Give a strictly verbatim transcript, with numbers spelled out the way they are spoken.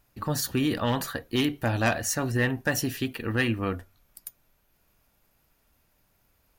Il est construit entre et par la Southern Pacific Railroad.